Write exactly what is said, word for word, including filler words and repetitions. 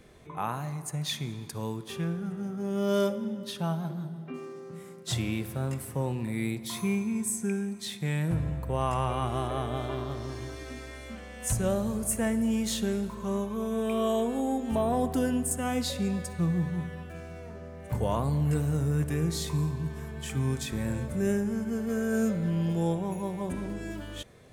爱在心头挣扎，几番风雨，几丝牵挂。走在你身后，矛盾在心头，狂热的心逐渐冷漠。